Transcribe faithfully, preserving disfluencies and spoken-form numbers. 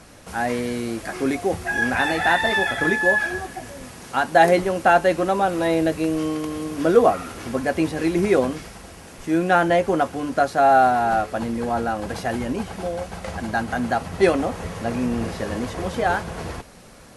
ay Katoliko. Yung nanay tatay ko, Katoliko. At dahil yung tatay ko naman ay naging maluwag pagdating sa relihiyon, so yung nanay ko napunta sa paniniwalang Rizalianismo, tandang-tanda yun, no? Naging Rizalianismo siya.